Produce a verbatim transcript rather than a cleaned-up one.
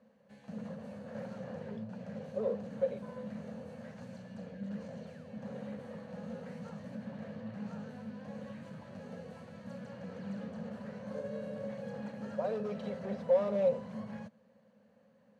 Oh, pretty. Why do they keep respawning?